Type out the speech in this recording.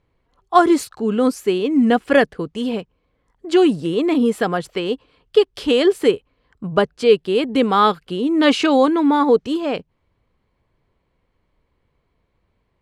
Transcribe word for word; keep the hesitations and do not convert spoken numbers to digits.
اور اسکولوں سے نفرت ہوتی ہے جو یہ نہیں سمجھتے کہ کھیل سے بچے کے دماغ کی نشو و نما ہوتی ہے۔